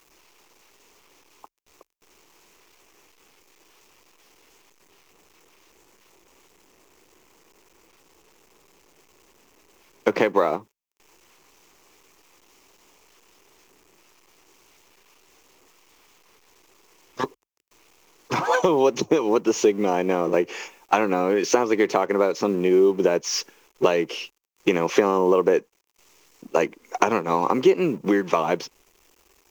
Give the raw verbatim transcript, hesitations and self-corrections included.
Okay, bro. what the, what the Sigma? I know, like, I don't know. It sounds like you're talking about some noob that's like, you know, feeling a little bit like, I don't know. I'm getting weird vibes.